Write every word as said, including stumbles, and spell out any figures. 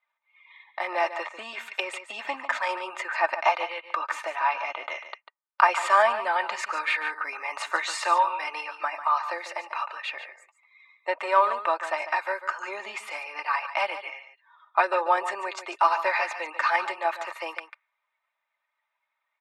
and that the thief is even claiming to have edited books that I edited. I sign non-disclosure agreements for so many of my authors and publishers that the only books I ever clearly say that I edited are the ones in which the author has been kind enough to think